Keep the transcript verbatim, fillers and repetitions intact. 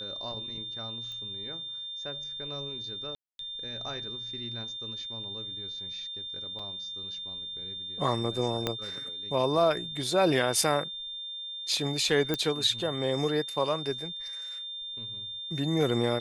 e, alma imkanı sunuyor. Sertifikanı alınca da e, ayrılıp freelance danışman olabiliyorsun. Şirketlere bağımsız danışmanlık verebiliyorsun Anladım vesaire. anladım. Böyle böyle gidiyor Valla yani. güzel ya, sen şimdi şeyde Hı hı. çalışırken memuriyet falan dedin. Hı hı. Bilmiyorum ya.